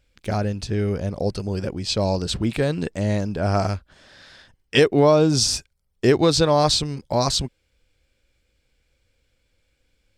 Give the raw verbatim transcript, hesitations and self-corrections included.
got into and ultimately that we saw this weekend. And uh, it was it was an awesome, awesome